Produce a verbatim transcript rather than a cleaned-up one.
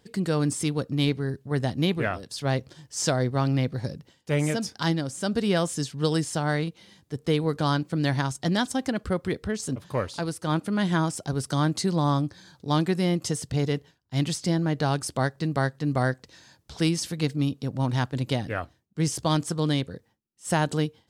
You can go and see what neighbor, where that neighbor yeah. lives, right? Sorry, wrong neighborhood. Dang Some, it. I know. Somebody else is really sorry that they were gone from their house. And that's like an appropriate person. Of course. I was gone from my house. I was gone too long, longer than anticipated. I understand my dogs barked and barked and barked. Please forgive me. It won't happen again. Yeah. Responsible neighbor. Sadly,